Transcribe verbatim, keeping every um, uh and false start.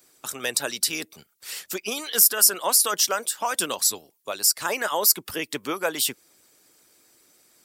Mentalitäten. Für ihn ist das in Ostdeutschland heute noch so, weil es keine ausgeprägte bürgerliche